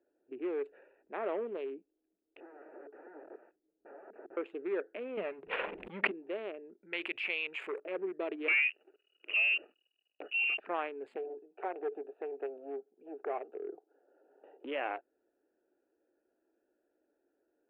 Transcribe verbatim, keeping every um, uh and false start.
he hears, not only persevere, and you can then make a change for everybody else trying the same, trying to go through the same thing you you've gone through. Yeah.